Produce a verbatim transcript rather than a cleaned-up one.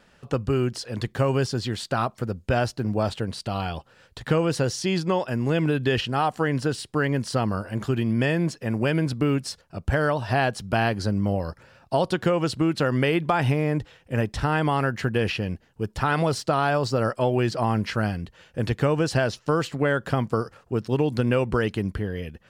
the boots, and Tecovas is your stop for the best in Western style. Tecovas has seasonal and limited edition offerings this spring and summer, including men's and women's boots, apparel, hats, bags, and more. All Tecovas boots are made by hand in a time-honored tradition with timeless styles that are always on trend. And Tecovas has first wear comfort with little to no break-in period.